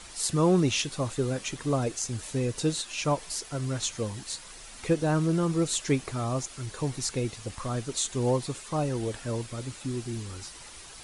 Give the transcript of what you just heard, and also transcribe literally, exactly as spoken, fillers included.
Smolny shut off electric lights in theatres, shops and restaurants, cut down the number of streetcars and confiscated the private stores of firewood held by the fuel dealers.